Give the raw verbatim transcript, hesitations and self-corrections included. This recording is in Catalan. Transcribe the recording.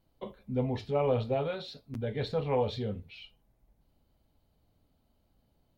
demostrar les dades d'aquestes relacions.